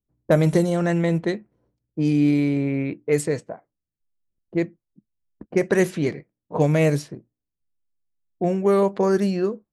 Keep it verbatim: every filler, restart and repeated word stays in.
También tenía una en mente y es esta. ¿Qué qué prefiere? ¿Comerse un huevo podrido